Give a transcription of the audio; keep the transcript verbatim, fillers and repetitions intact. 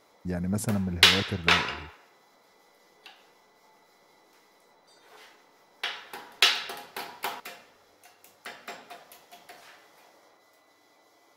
يعني مثلا من الهوايات الرايقة ايه؟